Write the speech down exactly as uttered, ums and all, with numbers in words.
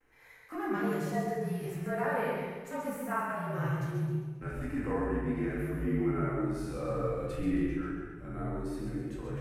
Come mai hai scelto di esplorare ciò che sta ai margini? I think it already began for me when I was uh, a teenager and I was, you know, into like